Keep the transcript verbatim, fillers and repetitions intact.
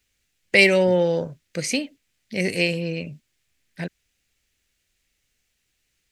Pero, pues sí, eh, eh, al